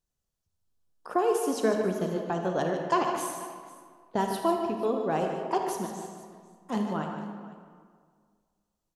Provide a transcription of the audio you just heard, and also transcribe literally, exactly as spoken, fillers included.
Christ is represented by the letter X. That's why people write Xmas. And why?